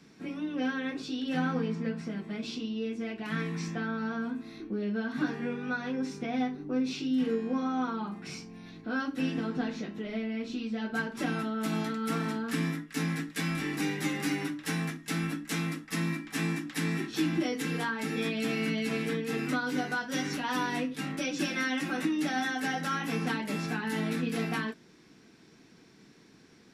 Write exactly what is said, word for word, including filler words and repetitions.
And she always looks up as she is a gangster, with a hundred mile stare when she walks. Her feet don't touch the floor, she's about to. She plays lightning and the miles above the sky, dishing out of thunder of a god inside the sky. She's a gangster.